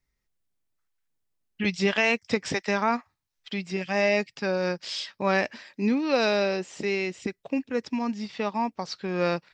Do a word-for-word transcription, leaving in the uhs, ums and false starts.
Plus direct, et cetera. Plus direct. Euh, ouais. Nous, euh, c'est, c'est complètement différent parce que euh,